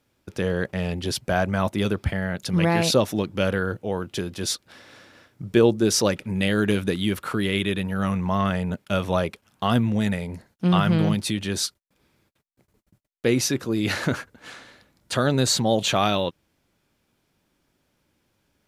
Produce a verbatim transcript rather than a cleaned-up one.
there and just badmouth the other parent to make right. yourself look better, or to just build this like narrative that you have created in your own mind of like, I'm winning. Mm-hmm. I'm going to just basically turn this small child